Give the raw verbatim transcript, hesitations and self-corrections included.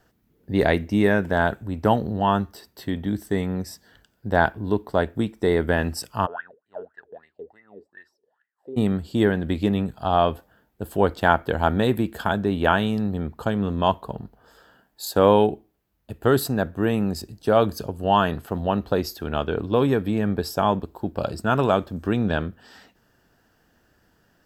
the idea that we don't want to do things that look like weekday events on theme here in the beginning of the fourth chapter. So a person that brings jugs of wine from one place to another, lo yaviem besal bekupa, is not allowed to bring them